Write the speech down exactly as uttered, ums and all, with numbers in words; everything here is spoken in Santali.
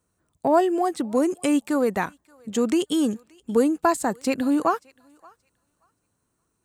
ᱚᱞ ᱢᱚᱸᱡᱽ ᱵᱟᱹᱧ ᱟᱹᱭᱠᱟᱹᱣ ᱮᱫᱟ ᱾ ᱡᱩᱫᱤ ᱤᱧ ᱵᱟᱹᱧ ᱯᱟᱥᱟ ᱪᱮᱫ ᱦᱩᱭᱩᱜᱼᱟ ?